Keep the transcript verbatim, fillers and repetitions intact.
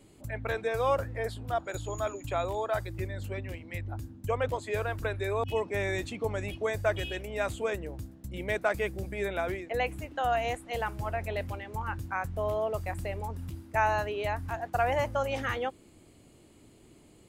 Emprendedor es una persona luchadora que tiene sueños y metas. Yo me considero emprendedor porque de chico me di cuenta que tenía sueños y metas que cumplir en la vida. El éxito es el amor que le ponemos a, a todo lo que hacemos cada día a, a través de estos diez años.